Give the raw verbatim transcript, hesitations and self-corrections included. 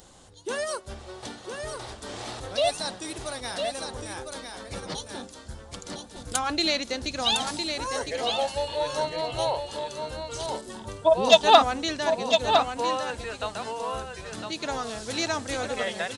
யோ யோ sir தூக்கிட்டு போறங்க மேல தூக்கிட்டு போறங்க மேல போங்க நான் வண்டில ஏறி தெந்திக்குறோம் நான் வண்டில ஏறி தெந்திக்குறோம் வண்டில தான் இருக்கு வண்டில தான் இருக்கு தெந்திக்குறோம் வாங்க வெளிய தான் அப்படியே வந்து